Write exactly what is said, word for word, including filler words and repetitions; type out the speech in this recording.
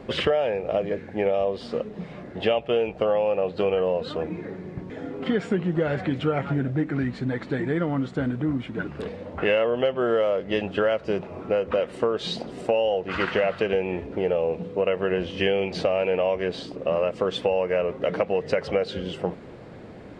I was trying. I, you know, I was uh, jumping, throwing. I was doing it all. So kids think you guys get drafted in the big leagues the next day. They don't understand the dues you got to pay. Yeah, I remember uh, getting drafted that that first fall. You get drafted in, you know, whatever it is, June, sign in August. Uh, that first fall, I got a, a couple of text messages from